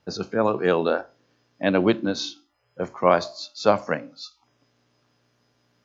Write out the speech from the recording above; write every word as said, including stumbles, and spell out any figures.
as a fellow elder and a witness of Christ's sufferings.